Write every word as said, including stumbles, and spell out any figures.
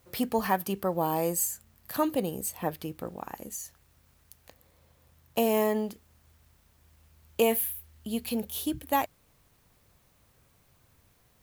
People have deeper whys. Companies have deeper whys. And if you can keep that